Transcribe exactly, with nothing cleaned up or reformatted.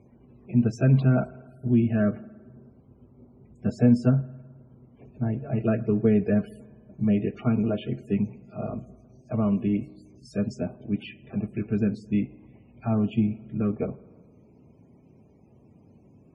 In the center we have the sensor. And I, I like the way they've made a triangular shaped thing um, around the sensor, which kind of represents the R O G logo.